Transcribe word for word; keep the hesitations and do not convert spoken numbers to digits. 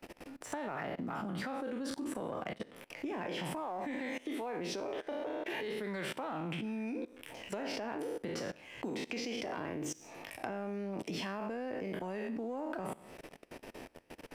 zwei Wahrheiten machen. Und ich hoffe, du bist gut vorbereitet. Ja, ich hoffe auch. Ich freue mich schon. Ich bin gespannt. Mhm. Soll ich starten? Bitte. Gut, Geschichte eins. Ähm, ich habe in Oldenburg auf